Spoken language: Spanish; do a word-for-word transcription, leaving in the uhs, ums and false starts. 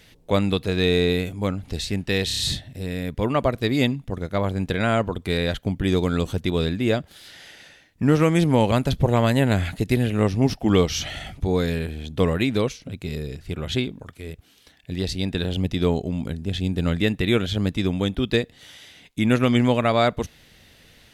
cuando te de, bueno, te sientes eh, por una parte bien, porque acabas de entrenar, porque has cumplido con el objetivo del día. No es lo mismo levantas por la mañana que tienes los músculos pues doloridos, hay que decirlo así, porque el día siguiente les has metido un, el día siguiente no, el día anterior les has metido un buen tute, y no es lo mismo grabar pues